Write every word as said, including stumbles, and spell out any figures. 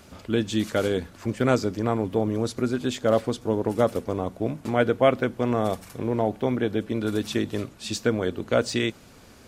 legii care funcționează din anul două mii unsprezece și care a fost prorogată până acum. Mai departe, până în luna octombrie, depinde de cei din sistemul educației.